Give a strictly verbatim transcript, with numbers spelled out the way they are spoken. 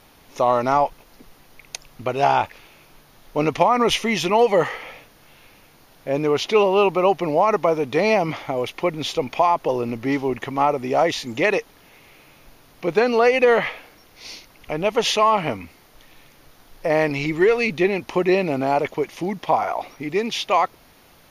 thawing out. But uh, when the pond was freezing over and there was still a little bit open water by the dam, I was putting some popple and the beaver would come out of the ice and get it. But then later, I never saw him. And he really didn't put in an adequate food pile. He didn't stock